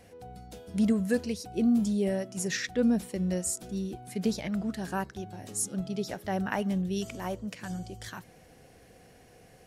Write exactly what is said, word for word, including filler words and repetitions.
wie du wirklich in dir diese Stimme findest, die für dich ein guter Ratgeber ist und die dich auf deinem eigenen Weg leiten kann und dir Kraft.